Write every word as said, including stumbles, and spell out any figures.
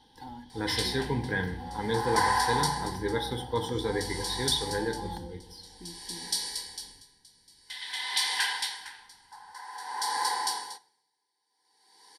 La cessió comprèn, a més de la parcel·la, els diversos cossos d'edificació sobre ella construïts.